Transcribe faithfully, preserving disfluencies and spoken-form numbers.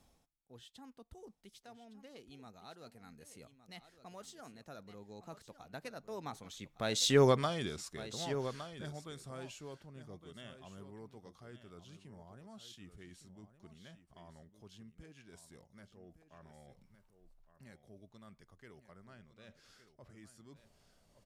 をちゃんと通ってきたもんで今があるわけなんですよ。ね、まあ、もちろんね、ただブログを書くとかだけだと、まあその失敗しようがないですけれども、しようがないですね、本当に最初はとにかくね、アメブロとか書いてた時期もありますし、Facebook にね、あの個人ページですよ、ね、とあのね、広告なんてかけるお金ないので、まあ、Facebook